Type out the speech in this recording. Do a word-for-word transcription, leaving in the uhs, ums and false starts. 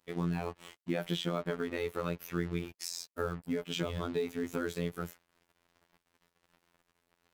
well, now you have to show up every day for like three weeks, or you have to show yeah. up Monday through Thursday for